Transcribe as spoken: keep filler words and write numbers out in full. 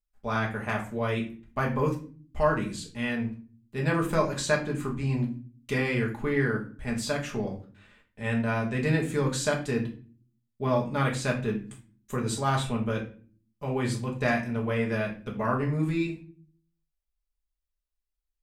black or half white by both parties, and they never felt accepted for being gay or queer, pansexual, and uh, they didn't feel accepted, well, not accepted for this last one, but always looked at in the way that the Barbie movie